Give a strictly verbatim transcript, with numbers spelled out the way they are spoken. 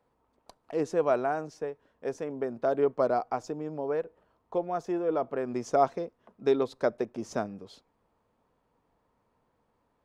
ese balance, ese inventario para asimismo ver cómo ha sido el aprendizaje de los catequizandos.